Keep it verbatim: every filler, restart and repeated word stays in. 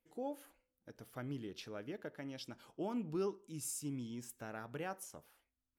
Ков, это фамилия человека, конечно, он был из семьи старообрядцев.